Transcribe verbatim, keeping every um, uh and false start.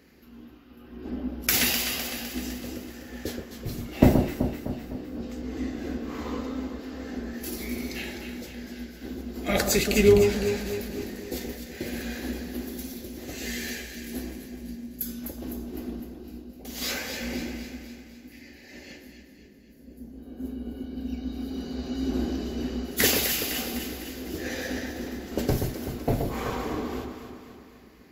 achtzig Kilo.